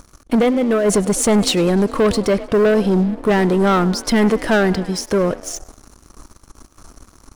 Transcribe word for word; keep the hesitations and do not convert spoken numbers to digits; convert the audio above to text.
And then the noise of the sentry on the quarter-deck below him, grounding arms, turned the current of his thoughts.